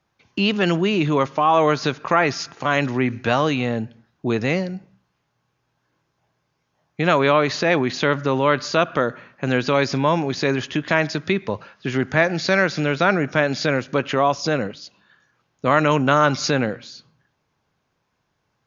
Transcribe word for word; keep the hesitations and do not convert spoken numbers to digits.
Even we who are followers of Christ find rebellion within. You know, we always say we serve the Lord's Supper, and there's always a moment we say there's two kinds of people. There's repentant sinners and there's unrepentant sinners, but you're all sinners. There are no non-sinners.